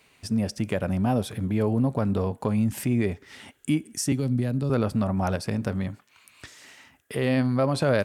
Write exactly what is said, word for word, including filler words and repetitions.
ni stickers animados. Envío uno cuando coincide y sigo enviando de los normales, ¿eh? También. Eh, vamos a ver.